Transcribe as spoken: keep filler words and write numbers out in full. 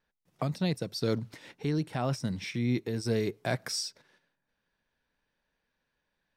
On tonight's episode, Haley Callison, she is a ex